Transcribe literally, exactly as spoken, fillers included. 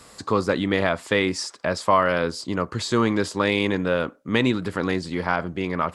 obstacles that you may have faced as far as, you know, pursuing this lane and the many different lanes that you have and being an